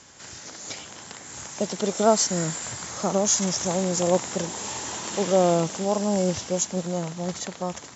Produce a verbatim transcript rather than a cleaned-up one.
Это прекрасное, хорошее настроение, залог плодотворного и успешного дня. Вот все факт.